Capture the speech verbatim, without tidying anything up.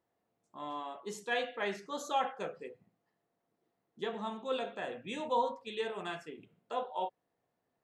Strike price को short करते हैं। जब हमको लगता है व्यू बहुत क्लियर होना चाहिए तब